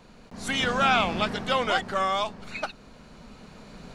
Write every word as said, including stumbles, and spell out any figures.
See you around like a donut, what? Carl.